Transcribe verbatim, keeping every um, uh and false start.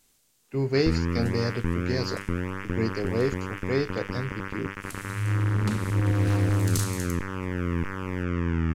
Two waves can be added together to create a wave for greater amplitude.